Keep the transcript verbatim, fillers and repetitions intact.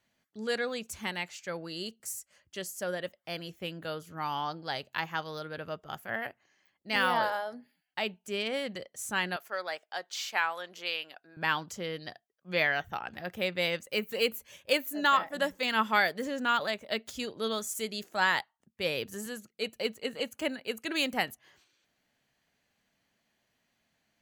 literally ten extra weeks just so that if anything goes wrong, like I have a little bit of a buffer. Now, yeah. I did sign up for like a challenging mountain marathon. Okay, babes. It's it's it's okay. Not for the faint of heart. This is not like a cute little city flat, babes. This is it's it's it's it's can it's gonna be intense.